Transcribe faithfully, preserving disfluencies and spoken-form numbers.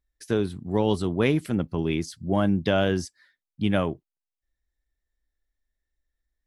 those roles away from the police, one does, you know,